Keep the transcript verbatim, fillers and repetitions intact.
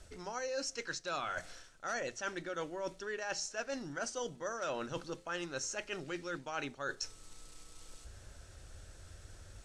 Mario Sticker Star. Alright, it's time to go to World three dash seven, Wrestle Burrow, in hopes of finding the second Wiggler body part.